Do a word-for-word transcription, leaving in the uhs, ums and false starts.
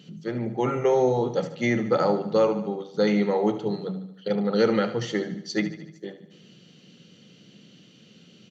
الفيلم كله تفكير بقى وضرب وازاي يموتهم من غير من غير ما يخش السجن.